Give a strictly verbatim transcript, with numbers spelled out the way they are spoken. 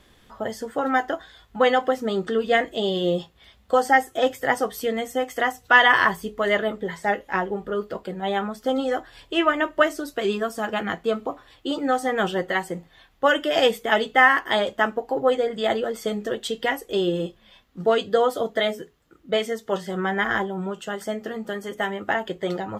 de su formato, bueno, pues me incluyan eh, cosas extras, opciones extras para así poder reemplazar algún producto que no hayamos tenido y bueno, pues sus pedidos salgan a tiempo y no se nos retrasen, porque este ahorita eh, tampoco voy del diario al centro, chicas, eh, voy dos o tres veces por semana a lo mucho al centro, entonces también para que tengamos